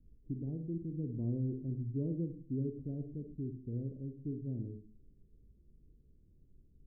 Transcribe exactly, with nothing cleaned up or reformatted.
He dived into the burrow, and the jaws of steel clashed at his tail as he vanished.